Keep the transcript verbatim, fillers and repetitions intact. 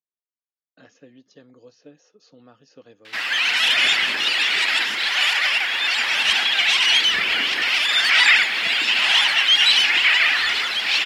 À sa huitième grossesse, son mari se révolte.